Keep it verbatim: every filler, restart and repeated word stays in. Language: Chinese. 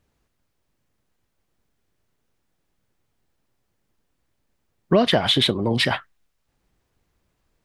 Roger 是什么东西啊？